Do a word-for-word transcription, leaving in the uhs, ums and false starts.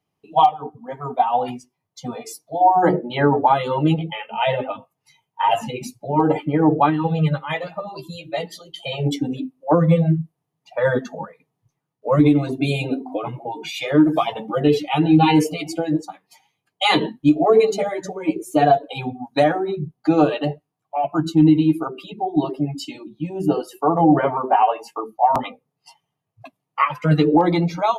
water river valleys to explore near Wyoming and Idaho. As he explored near Wyoming and Idaho, he eventually came to the Oregon Territory. Oregon was being, quote-unquote, shared by the British and the United States during this time. And the Oregon Territory set up a very good opportunity for people looking to use those fertile river valleys for farming. After the Oregon Trail,